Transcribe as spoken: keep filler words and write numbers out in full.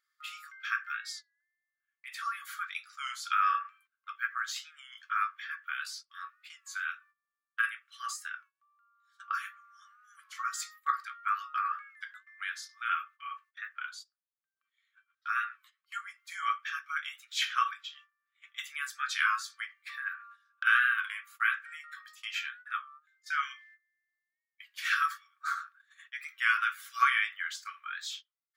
pickle peppers. Italian food includes um, the pepperoncini uh, peppers on pizza and in pasta. I have one more interesting fact about um, the Koreans' love of peppers. Um, here we do a pepper eating challenge, eating as much as we can uh, in friendly competition. You know? So be careful, you can get a fire in your stomach.